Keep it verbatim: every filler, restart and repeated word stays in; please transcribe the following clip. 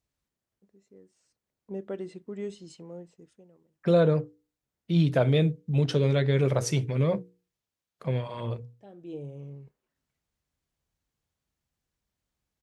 Entonces, me parece curiosísimo ese fenómeno. Claro. Y también mucho tendrá que ver el racismo, ¿no? Como, También,